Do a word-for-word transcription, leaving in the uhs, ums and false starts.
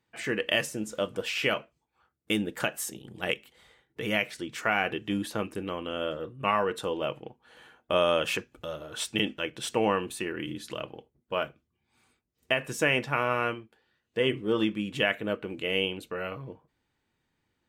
capture the essence of the show in the cutscene. Like, they actually try to do something on a Naruto level, uh, uh, like the Storm series level. But at the same time, they really be jacking up them games, bro.